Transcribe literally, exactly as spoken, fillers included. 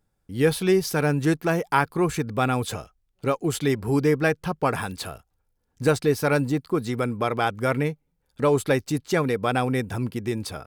यसले सरनजितलाई आक्रोशित बनाउँछ र उसले भुदेवलाई थप्पड हान्छ, जसले सरनजितको जीवन बर्बाद गर्ने र उसलाई चिच्याउने बनाउने धम्की दिन्छ।